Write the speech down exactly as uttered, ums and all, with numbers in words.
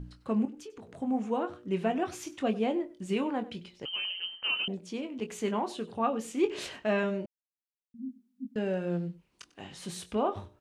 comme outil pour promouvoir les valeurs citoyennes et olympiques. L'amitié, l'excellence, je crois aussi. Euh, euh, ce sport